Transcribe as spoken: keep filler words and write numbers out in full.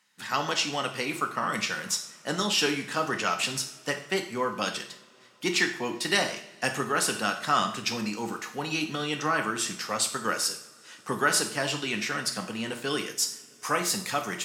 how much you want to pay for car insurance, and they'll show you coverage options that fit your budget. Get your quote today at Progressive dot com to join the over twenty-eight million drivers who trust Progressive. Progressive Casualty Insurance Company and Affiliates. Price and coverage